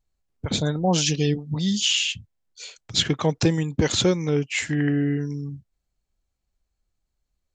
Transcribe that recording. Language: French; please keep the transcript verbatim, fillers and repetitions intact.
Personnellement, je dirais oui, parce que quand t'aimes une personne, tu,